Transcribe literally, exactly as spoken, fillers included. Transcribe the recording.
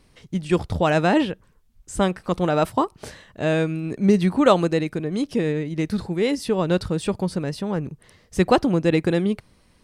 ils durent trois lavages, cinq quand on lave à froid. Euh, mais du coup, leur modèle économique, euh, il est tout trouvé sur notre surconsommation à nous. C'est quoi ton modèle économique ?